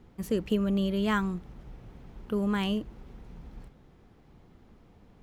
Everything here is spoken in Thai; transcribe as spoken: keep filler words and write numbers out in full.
หนังสือพิมพ์วันนี้หรือยังรู้ไหม